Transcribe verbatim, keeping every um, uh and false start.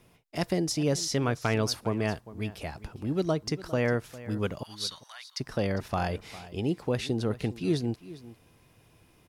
F N C S semifinals format recap. We would like to clarify. We would also like to clarify any questions or confusion